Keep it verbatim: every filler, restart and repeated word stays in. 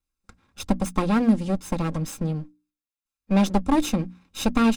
что постоянно вьются рядом с ним. Между прочим, считая